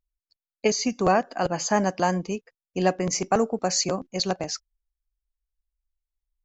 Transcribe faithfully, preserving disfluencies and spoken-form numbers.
És situat al vessant atlàntic i la principal ocupació és la pesca.